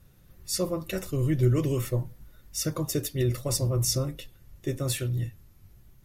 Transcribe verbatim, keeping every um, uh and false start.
cent vingt-quatre rue de Laudrefang, cinquante-sept mille trois cent vingt-cinq Déthun-sur-Nied